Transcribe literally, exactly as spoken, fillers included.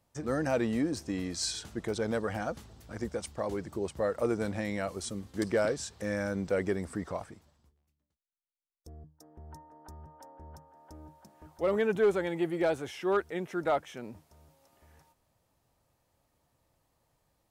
Learn how to use these because I never have. I think that's probably the coolest part, other than hanging out with some good guys and uh, getting free coffee. What I'm going to do is I'm going to give you guys a short introduction